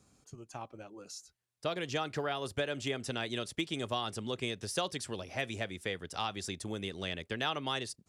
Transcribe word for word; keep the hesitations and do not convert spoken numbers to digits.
to the top of that list. Talking to John Corrales, BetMGM tonight. You know, speaking of odds, I'm looking at the Celtics were like heavy, heavy favorites, obviously, to win the Atlantic. They're now to minus